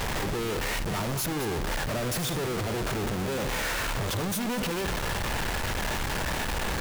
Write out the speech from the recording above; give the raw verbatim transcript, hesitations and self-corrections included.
그 만수라는 수식어를 가리킬 텐데, 어, 전술을 계획